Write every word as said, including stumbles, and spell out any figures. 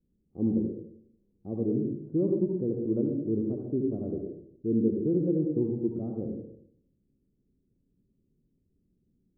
அம்பை. அவரின் சிவப்பு கழுத்துடன் ஒரு பச்சை பறவை என்ற சிறுகதை தொகுப்புக்காக